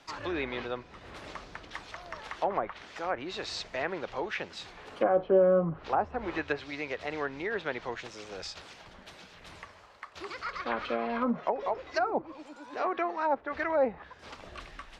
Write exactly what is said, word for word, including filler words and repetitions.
completely immune to them. Oh my god, he's just spamming the potions. Catch him. Last time we did this, we didn't get anywhere near as many potions as this. Catch him. Oh, oh, no! No, don't laugh, don't get away.